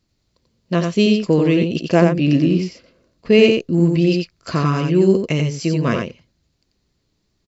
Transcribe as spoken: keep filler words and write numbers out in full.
Nasi Goreng Ikan Bilis, Kueh Ubi Kayu and Siew Mai.